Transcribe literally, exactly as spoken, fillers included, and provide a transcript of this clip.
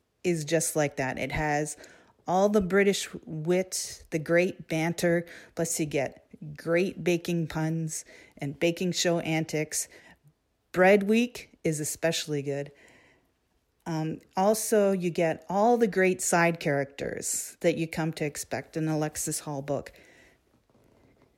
is just like that. It has all the British wit, the great banter, plus you get great baking puns and baking show antics. Bread Week is especially good. Um, also, you get all the great side characters that you come to expect in an Alexis Hall book.